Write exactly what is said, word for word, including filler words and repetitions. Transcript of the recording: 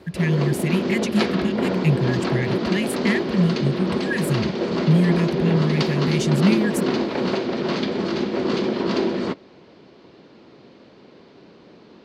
For town or city, educate the public, encourage pride of place, and promote local tourism. More about the Pomeroy Foundation's New York City